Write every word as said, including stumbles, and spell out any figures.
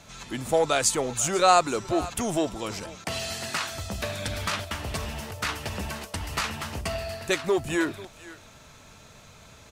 Une fondation durable pour tous vos projets. Technopieux.